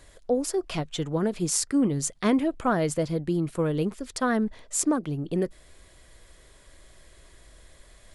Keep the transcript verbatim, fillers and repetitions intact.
also captured one of his schooners and her prize that had been for a length of time smuggling in the